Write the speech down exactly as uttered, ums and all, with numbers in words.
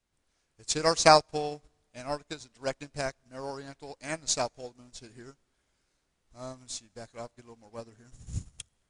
It's hit our south pole. Antarctica is a direct impact. Mare Oriental and the south pole of the moon's hit here. Um, let's see, back it up, get a little more weather here.